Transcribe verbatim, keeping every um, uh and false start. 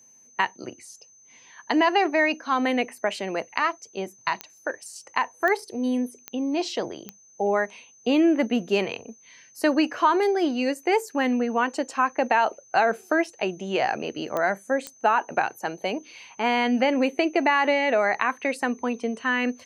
at least. Another very common expression with at is at first. At first means initially or in the beginning. So we commonly use this when we want to talk about our first idea maybe, or our first thought about something, and then we think about it, or after some point in time,